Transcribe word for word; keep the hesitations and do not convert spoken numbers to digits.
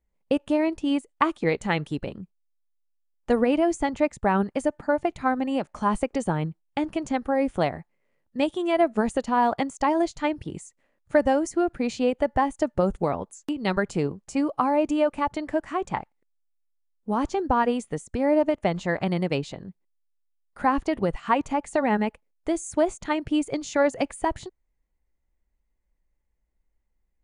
It guarantees accurate timekeeping. The Rado Centrix Brown is a perfect harmony of classic design and contemporary flair, making it a versatile and stylish timepiece for those who appreciate the best of both worlds. Number two. To Rado Captain Cook Hi-Tech. Watch embodies the spirit of adventure and innovation. Crafted with high-tech ceramic, this Swiss timepiece ensures exceptional